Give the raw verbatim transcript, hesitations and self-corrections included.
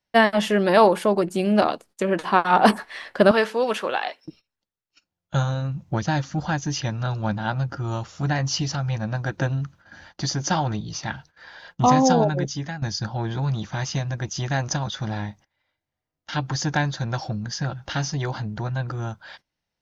但是没有受过精的，就是它可能会孵不出来。嗯，我在孵化之前呢，我拿那个孵蛋器上面的那个灯，就是照了一下。你在照那个哦，鸡蛋的时候，如果你发现那个鸡蛋照出来，它不是单纯的红色，它是有很多那个